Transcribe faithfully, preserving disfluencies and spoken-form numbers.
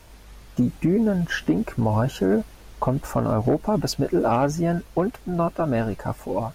Die Dünen-Stinkmorchel kommt von Europa bis Mittelasien und Nordamerika vor.